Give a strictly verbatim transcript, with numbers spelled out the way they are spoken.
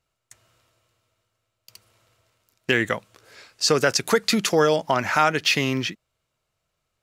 There you go. So that's a quick tutorial on how to change